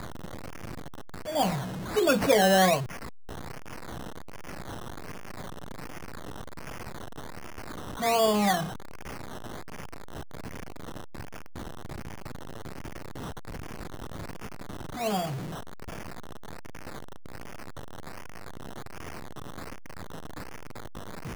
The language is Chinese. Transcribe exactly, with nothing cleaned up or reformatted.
哇，这么陡啊！啊！啊！